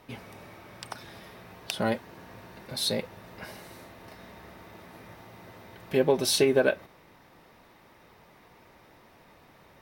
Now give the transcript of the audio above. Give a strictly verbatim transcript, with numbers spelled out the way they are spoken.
Sorry, let's see. Be able to see that it